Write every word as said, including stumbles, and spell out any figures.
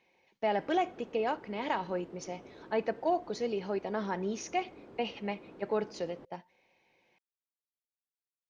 Peale põletike ja akne ärahoidmise aitab kookosõli hoida naha niiske, pehme ja kortsudeta.